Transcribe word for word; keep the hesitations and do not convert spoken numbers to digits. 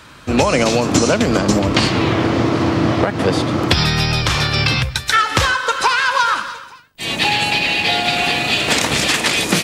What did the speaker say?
In the morning, I want what every man wants. Breakfast.